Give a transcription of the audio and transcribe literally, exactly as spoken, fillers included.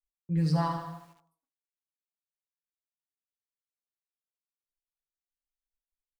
Güzel.